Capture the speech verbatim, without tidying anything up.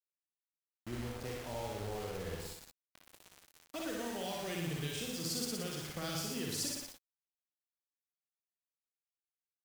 We will take all the water there is. Under normal operating conditions, the system has a capacity of six